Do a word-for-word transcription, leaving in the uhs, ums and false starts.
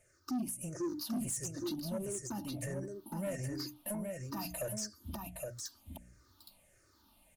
These include services determined padding, redding, and die cuts.